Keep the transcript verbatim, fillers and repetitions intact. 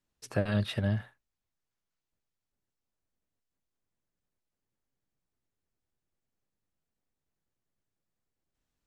Bastante, né?